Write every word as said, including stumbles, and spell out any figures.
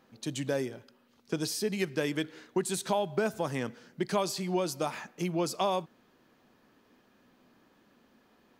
to Judea, to the city of David, which is called Bethlehem, because he was the he was of